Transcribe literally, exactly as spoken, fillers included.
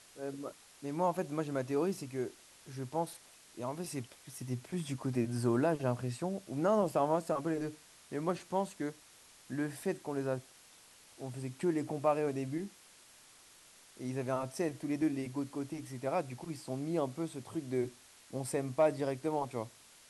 Ouais, moi- mais moi, en fait, moi, j'ai ma théorie, c'est que je pense. Et en fait, c'est- c'était plus du côté de Zola, j'ai l'impression. Ou non, non, c'est un, c'est un peu les deux. Mais moi, je pense que le fait qu'on les a. On faisait que les comparer au début. Et ils avaient un, tu sais, tous les deux l'ego de côté, et cetera. Du coup, ils se sont mis un peu ce truc de. On s'aime pas directement, tu vois.